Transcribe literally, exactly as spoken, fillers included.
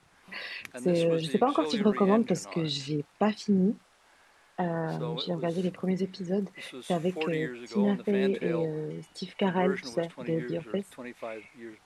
And C'est, this heu, je was sais the pas encore si je auxiliary recommande engine parce que on it. j'ai pas fini. Hem, So it j'ai regardé was les premiers épisodes. this was C'est avec, forty heu, years ago, Tina and the Fey et Fantail heu, Steve Carell, tu version was sais, twenty de The years or Office. twenty-five years